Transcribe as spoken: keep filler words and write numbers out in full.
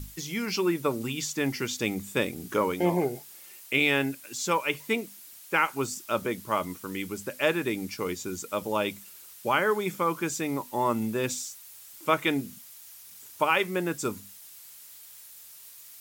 is usually the least interesting thing going mm-hmm. on. And so I think that was a big problem for me, was the editing choices of like, why are we focusing on this fucking five minutes of